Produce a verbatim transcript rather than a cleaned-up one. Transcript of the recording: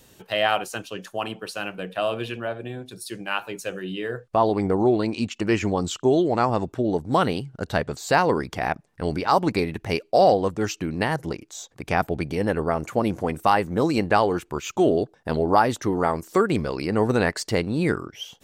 pay out essentially twenty percent of their television revenue to the student athletes every year. Following the ruling, each Division I school will now have a pool of money, a type of salary cap, and will be obligated to pay all of their student athletes. The cap will begin at around twenty point five million dollars per school and will rise to around thirty million dollars over the next ten years.